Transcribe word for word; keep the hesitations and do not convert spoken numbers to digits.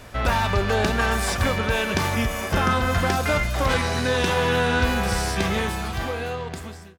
Babbling and scribbling, he found it rather frightening to see his